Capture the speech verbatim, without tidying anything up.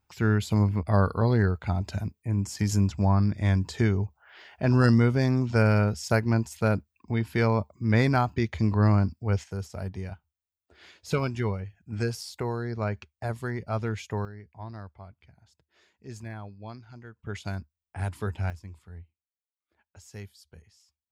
through some of our earlier content in seasons one and two and removing the segments that we feel may not be congruent with this idea. So enjoy. This story, like every other story on our podcast, is now one hundred percent advertising free. A safe space.